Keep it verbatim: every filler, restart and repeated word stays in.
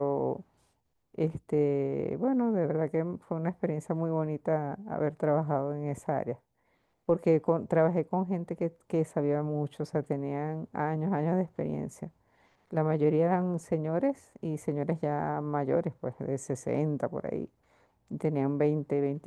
este, bueno, de verdad que fue una experiencia muy bonita haber trabajado en esa área, porque con- trabajé con gente que, que sabía mucho, o sea, tenían años, años de experiencia. La mayoría eran señores y señores ya mayores, pues de sesenta por ahí. Tenían veinte